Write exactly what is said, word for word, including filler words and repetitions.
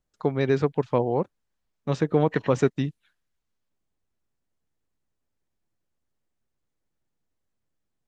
comer eso, por favor? No sé cómo te pasa a ti.